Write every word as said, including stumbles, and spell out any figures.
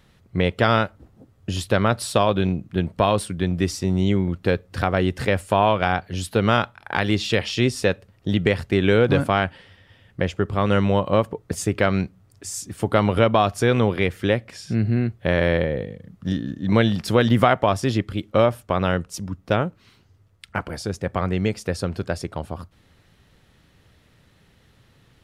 Mais quand, justement, tu sors d'une, d'une passe ou d'une décennie où tu as travaillé très fort à, justement, aller chercher cette liberté-là, de ouais. faire, ben, je peux prendre un mois off, c'est comme... Il faut comme rebâtir nos réflexes. Mm-hmm. Euh, moi, tu vois, l'hiver passé, j'ai pris off pendant un petit bout de temps. Après ça, c'était pandémique, c'était somme toute assez confortable.